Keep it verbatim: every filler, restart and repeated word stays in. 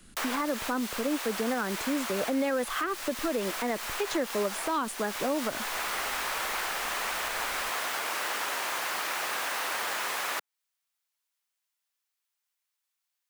He had a plum pudding for dinner on Tuesday, and there was half the pudding and a pitcher full of sauce left over.